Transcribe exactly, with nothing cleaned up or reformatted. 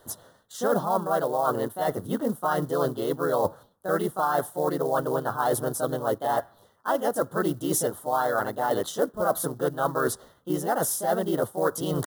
should hum right along. And in fact, if you can find Dillon Gabriel thirty-five, forty to one to win the Heisman, something like that, I think that's a pretty decent flyer on a guy that should put up some good numbers. He's got a seventy to fourteen